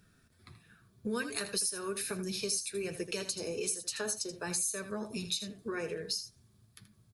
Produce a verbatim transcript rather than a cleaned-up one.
One episode from the history of the Getae is attested by several ancient writers.